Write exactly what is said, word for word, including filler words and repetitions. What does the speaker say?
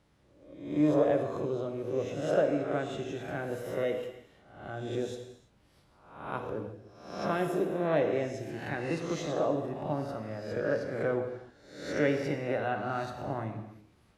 use whatever colours on your brush. And just let these branches just kind of flick and just happen. Try and flick them right at the ends if you can. This brush has got a lovely point on the end, so it lets me go straight in and get that nice point.